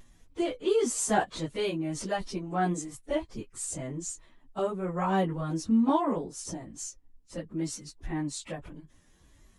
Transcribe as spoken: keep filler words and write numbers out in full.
There is such a thing as letting one's aesthetic sense override one's moral sense, said Missus Van Streppen.